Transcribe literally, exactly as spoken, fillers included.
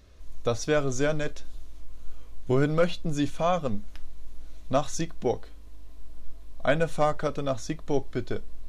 Das wäre sehr nett. Wohin möchten Sie fahren? Nach Siegburg. Eine Fahrkarte nach Siegburg, bitte.